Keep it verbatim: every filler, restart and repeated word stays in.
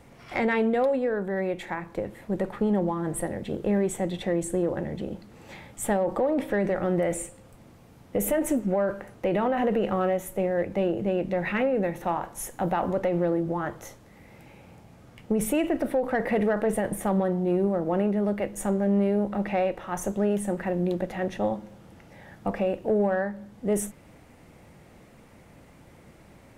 And I know you're very attractive with the Queen of Wands energy, Aries, Sagittarius, Leo energy. So going further on this, the sense of work, they don't know how to be honest. They're, they, they, they're hiding their thoughts about what they really want. We see that the Fool card could represent someone new or wanting to look at someone new, okay, possibly some kind of new potential, okay, or this